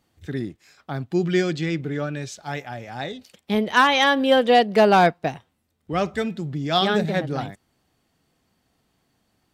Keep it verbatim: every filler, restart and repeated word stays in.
three. I'm Publio J. Briones, I I I. And I am Mildred Galarpe. Welcome to Beyond, Beyond the, the Headline. Headline.